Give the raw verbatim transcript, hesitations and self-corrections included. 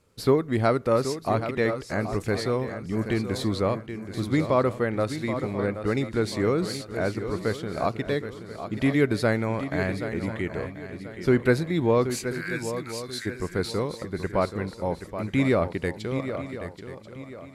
So we have with us architect and Professor Newton D'Souza, who's been part of our industry for more than twenty plus years as a professional architect, interior designer and educator. So he presently works as a professor at the Department of Interior Architecture.